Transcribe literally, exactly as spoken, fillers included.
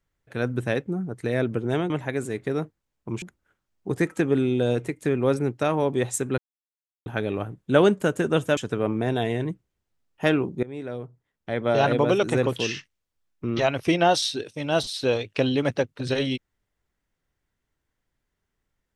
الاكلات بتاعتنا هتلاقيها البرنامج من حاجة زي كده، ومش وتكتب ال... تكتب الوزن بتاعه، هو بيحسب لك الحاجة الواحدة. لو انت تقدر تعمل مش هتبقى مانع يعني. حلو، جميل اوي. هيبقى يعني هيبقى بقول لك يا زي الفل. كوتش، امم. يعني في ناس في ناس كلمتك زي